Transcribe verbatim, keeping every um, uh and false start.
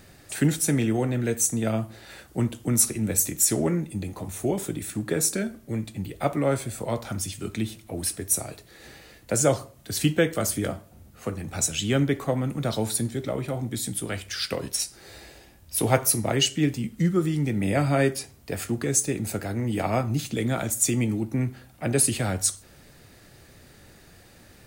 fünfzehn Millionen im letzten Jahr. Und unsere Investitionen in den Komfort für die Fluggäste und in die Abläufe vor Ort haben sich wirklich ausbezahlt. Das ist auch das Feedback, was wir von den Passagieren bekommen und darauf sind wir, glaube ich, auch ein bisschen zu Recht stolz. So hat zum Beispiel die überwiegende Mehrheit der Fluggäste im vergangenen Jahr nicht länger als zehn Minuten an der Sicherheits-